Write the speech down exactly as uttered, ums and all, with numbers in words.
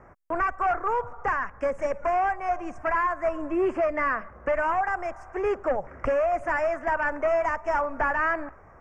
Una corrupta que se pone disfraz de indígena. Pero ahora me explico que esa es la bandera que ahondarán